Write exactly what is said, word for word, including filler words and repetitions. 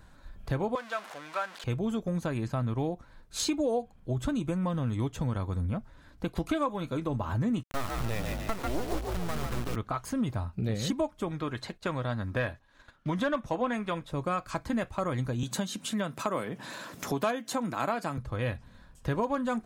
대법원장 공간 개보수 공사 예산으로 십오억 오천이백만 원을 요청을 하거든요. 근데 국회가 보니까 이게 너무 많으니까 네. 한 오억 오천만 원 정도를 깎습니다. 네. 십억 정도를 책정을 하는데 문제는 법원행정처가 같은 해 팔월, 그러니까 이천십칠 년 팔월 조달청 나라장터에 대법원장